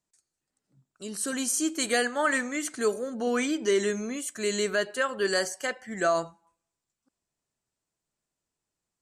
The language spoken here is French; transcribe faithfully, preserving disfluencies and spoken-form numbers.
Il sollicite également le muscle rhomboïde et le muscle élévateur de la scapula.